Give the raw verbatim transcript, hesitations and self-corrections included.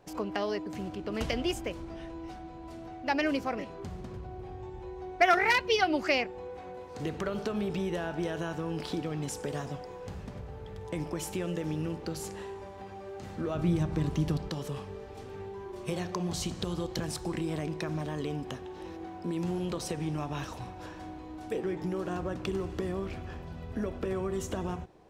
contado de tu finiquito, ¿me entendiste? Dame el uniforme. ¡Pero rápido, mujer! De pronto mi vida había dado un giro inesperado. En cuestión de minutos, lo había perdido todo. Era como si todo transcurriera en cámara lenta. Mi mundo se vino abajo, pero ignoraba que lo peor, lo peor estaba